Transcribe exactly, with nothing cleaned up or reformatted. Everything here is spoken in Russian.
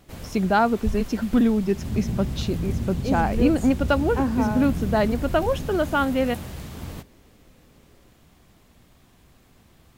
всегда вот из этих блюдец из-под, чи- из-под из чая. И не потому, ага. из блюдца, да, не потому что на самом деле